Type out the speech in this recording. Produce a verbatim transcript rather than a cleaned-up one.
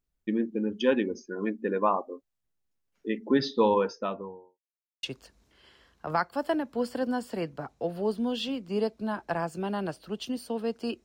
rendimento energetico estremamente elevato e questo è stato. Ваквата непосредна средба овозможи директна размена на стручни совети